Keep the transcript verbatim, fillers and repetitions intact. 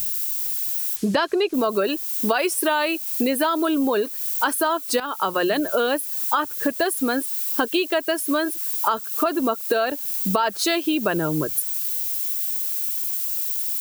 दक्कनिक मोगल वायसराय निजाम उल मुल्क असाफ जाह अवलन ٲس اتھ خٕطس منٛز حقیقتس منٛز اکھ خۄد مۄختار بادشٲہی بنٲومٕژ۔